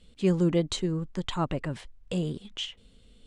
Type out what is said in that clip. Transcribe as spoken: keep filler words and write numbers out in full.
He alluded to the topic of age.